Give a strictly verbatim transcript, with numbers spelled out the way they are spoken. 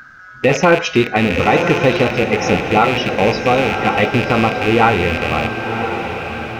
Deshalb steht eine breit gefächerte exemplarische Auswahl geeigneter Materialien bereit.